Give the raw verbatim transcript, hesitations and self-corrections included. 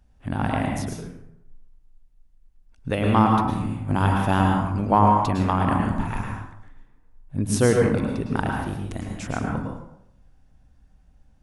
And I answered. They mocked me when I found and walked in mine own path, and certainly did my feet then tremble.